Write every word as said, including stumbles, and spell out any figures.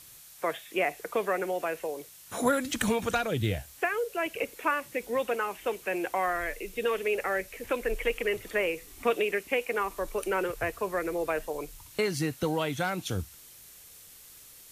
But yes, a cover on a mobile phone. Where did you come up with that idea? Sounds like it's plastic rubbing off something, or do you know what I mean, or something clicking into place, putting either taking off or putting on a, a cover on a mobile phone. Is it the right answer?